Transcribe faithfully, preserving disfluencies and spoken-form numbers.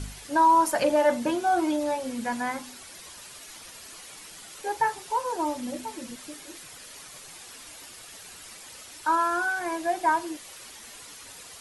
Nossa, ele era bem novinho ainda, né? Você tá com qual nome mesmo, amigo? Ah, é verdade.